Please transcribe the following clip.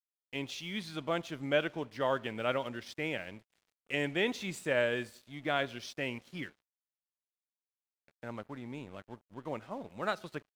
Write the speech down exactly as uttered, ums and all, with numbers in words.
and she uses a bunch of medical jargon that I don't understand, and then she says, you guys are staying here. And I'm like, what do you mean? Like, we're we're going home. We're not supposed to